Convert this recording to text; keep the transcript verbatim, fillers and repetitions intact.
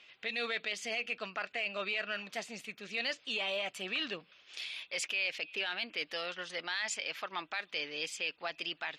P N V P S E, que comparten gobierno en muchas instituciones, y a E H Bildu. Es que efectivamente todos los demás eh, forman parte de ese cuatripartito